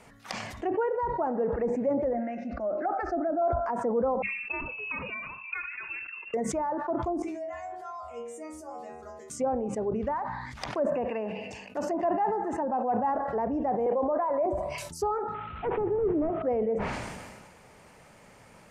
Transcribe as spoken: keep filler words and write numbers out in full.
¿Recuerda cuando el presidente de México, López Obrador, aseguró por considerarlo exceso de protección y seguridad? Pues ¿qué cree? Los encargados de salvaguardar la vida de Evo Morales son esos mismos del